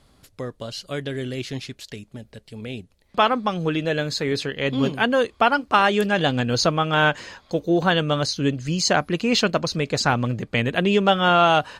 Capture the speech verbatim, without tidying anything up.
purpose or the relationship statement that you made. Parang panghuli na lang sa iyo, Sir Edmund. Mm. Ano, parang payo na lang ano sa mga kukuha ng mga student visa application tapos may kasamang dependent. Ano yung mga